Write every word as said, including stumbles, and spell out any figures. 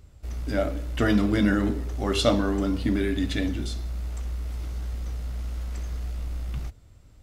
Yeah, during the winter or summer when humidity changes.